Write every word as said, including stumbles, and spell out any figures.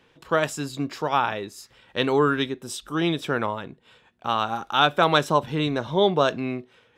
presses and tries in order to get the screen to turn on. Uh, I found myself hitting the home button